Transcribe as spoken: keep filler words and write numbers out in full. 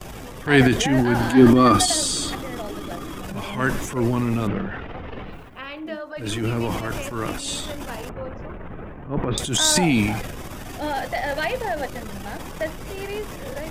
Pray that you would give us a heart for one another as you have a heart for us. Help us to see